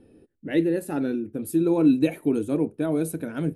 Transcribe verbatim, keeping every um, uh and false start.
بعيدا يس عن التمثيل اللي هو الضحك والهزار وبتاع، يس كان عامل